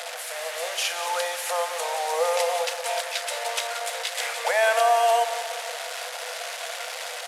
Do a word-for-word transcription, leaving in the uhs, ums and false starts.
an inch away from the world when all